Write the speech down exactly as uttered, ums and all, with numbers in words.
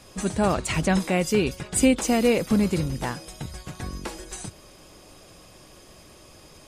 부터 자정까지 세 차례 보내드립니다.